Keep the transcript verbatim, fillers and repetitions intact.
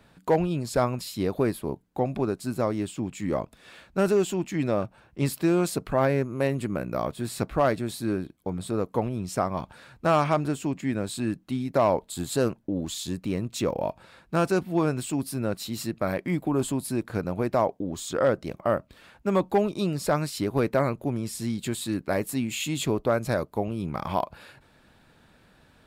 供应商协会所公布的制造业数据哦。那这个数据呢 Industrial Supply Management 啊，就是 supply 就是我们说的供应商啊。那他们这数据呢是低到只剩 五十点九 哦。那这部分的数字呢，其实本来预估的数字可能会到 五十二点二。那么供应商协会当然顾名思义就是来自于需求端才有供应嘛哈。